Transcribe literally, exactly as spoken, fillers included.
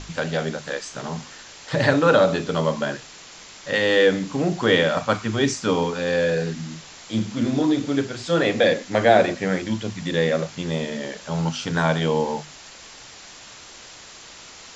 ti tagliavi la testa, no? E allora ho detto no, va bene. Ehm, comunque, a parte questo, eh, in, in un mondo in cui le persone, beh, magari prima di tutto ti direi alla fine è uno scenario